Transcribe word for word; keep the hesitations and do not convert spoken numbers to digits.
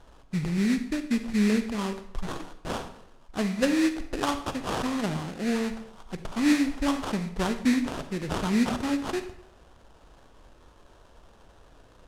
Beneath it you can make out a vague flock of stars, or a tiny flock of brightness where the sun strikes it.